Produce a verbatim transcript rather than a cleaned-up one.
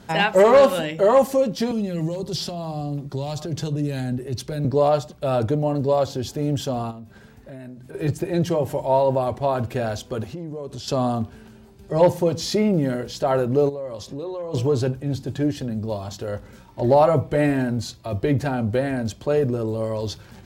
Absolutely. Earl, Earlfoot Junior wrote the song Gloucester Till the End. It's been Gloucester, uh, Good Morning Gloucester's theme song, and it's the intro for all of our podcasts, but he wrote the song. Earlfoot Senior started Little Earls. Little Earls was an institution in Gloucester. A lot of bands, uh, big-time bands, played Little Earls,